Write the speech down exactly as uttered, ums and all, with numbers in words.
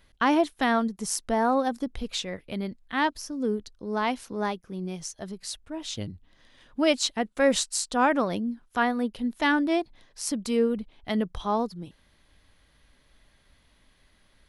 I had found the spell of the picture in an absolute lifelikeliness of expression, which, at first startling, finally confounded, subdued, and appalled me.